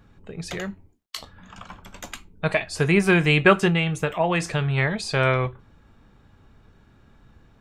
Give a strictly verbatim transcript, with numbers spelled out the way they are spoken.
things here. Okay, so these are the built-in names that always come here. So